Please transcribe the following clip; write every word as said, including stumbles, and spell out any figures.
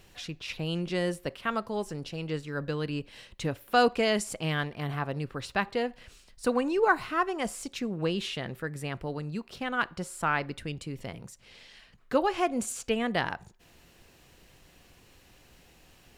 She changes the chemicals and changes your ability to focus and, and have a new perspective. So when you are having a situation, for example, when you cannot decide between two things, go ahead and stand up.